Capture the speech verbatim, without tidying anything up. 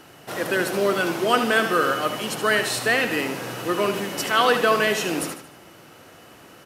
If there's more than one member of each branch standing, we're going to tally donations.